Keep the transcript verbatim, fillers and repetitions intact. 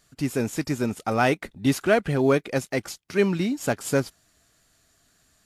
artists and citizens alike described her work as extremely successful.